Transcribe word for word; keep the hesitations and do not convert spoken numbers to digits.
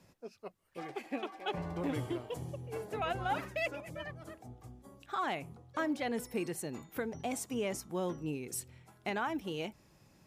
Okay. Okay. Don't make me laugh. Do I love it? Hi, I'm Janice Peterson from S B S World News, and I'm here